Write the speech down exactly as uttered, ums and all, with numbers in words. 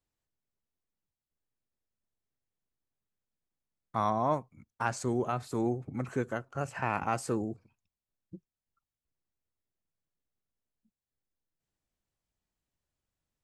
อ๋ออาซูอาซูมันคือคาถาอาซู